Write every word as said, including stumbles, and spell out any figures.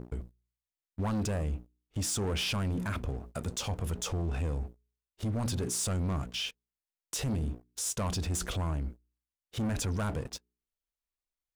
One day, he saw a shiny apple at the top of a tall hill. He wanted it so much. Timmy started his climb. He met a rabbit.